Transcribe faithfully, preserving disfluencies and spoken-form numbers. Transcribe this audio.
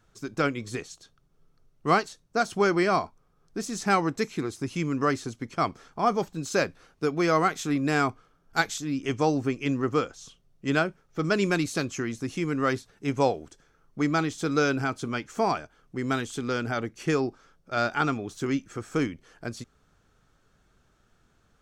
that don't exist. Right? That's where we are. This is how ridiculous the human race has become. I've often said that we are actually now actually evolving in reverse. You know, for many, many centuries, the human race evolved. We managed to learn how to make fire. We managed to learn how to kill uh, animals to eat for food. And so